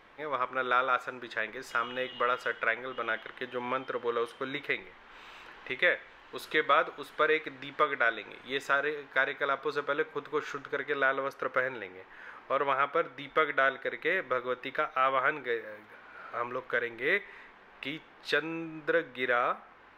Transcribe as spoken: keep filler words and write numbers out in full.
वहाँ अपना लाल आसन बिछाएंगे, सामने एक बड़ा सा ट्रायंगल बना करके जो मंत्र बोला उसको लिखेंगे, ठीक है। उसके बाद उस पर एक दीपक डालेंगे। ये सारे कार्यकलापों से पहले खुद को शुद्ध करके लाल वस्त्र पहन लेंगे और वहाँ पर दीपक डाल करके भगवती का आवाहन हम लोग करेंगे कि चंद्र गिरा